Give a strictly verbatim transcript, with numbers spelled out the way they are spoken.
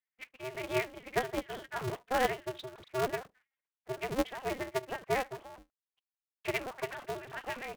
Y de identificar que estamos padres, somos solos, porque muchas veces se plantea como queremos que no tomes a mí.